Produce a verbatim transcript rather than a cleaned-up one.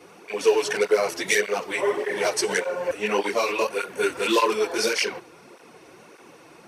It was always going to be after game that we, we had to win. You know, we've had a lot, a, a lot of the possession.